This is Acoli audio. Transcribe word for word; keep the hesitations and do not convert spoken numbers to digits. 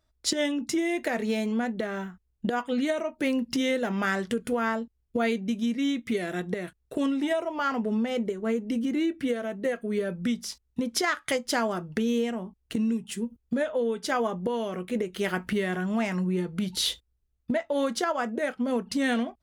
Ceng tye ka ryeny mada dok lyето piny tye lamal tutwal wa i digiri pyeradek kun lyето man obimede wa i digiri pyeradek wiye abic ni cake cawa abiro ki nucu me o cawa aboro ki dakika pyerangwen wiye abic me o cawa adek me otyeno